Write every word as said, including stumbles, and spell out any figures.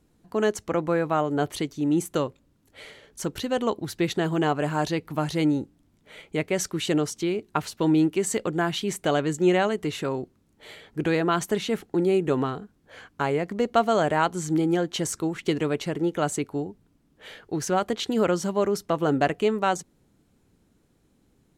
Konec probojoval na třetí místo. Co přivedlo úspěšného návrháře k vaření? Jaké zkušenosti a vzpomínky si odnáší z televizní reality show? Kdo je masterchef u něj doma? A jak by Pavel rád změnil českou štědrovečerní klasiku? U svátečního rozhovoru s Pavlem Berkym vás